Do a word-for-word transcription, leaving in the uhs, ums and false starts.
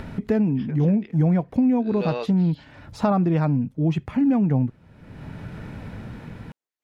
그때는 용, 용역 폭력으로 다친 사람들이 한 오십팔 명 정도.